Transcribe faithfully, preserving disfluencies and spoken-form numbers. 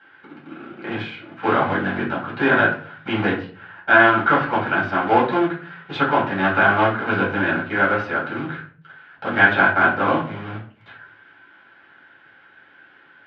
És fura, hogy nem jutnak a tőled, mindegy. Kraft konferencián voltunk, és a Continentalnak vezetőmérnökével beszéltünk, Takács Árpáddal.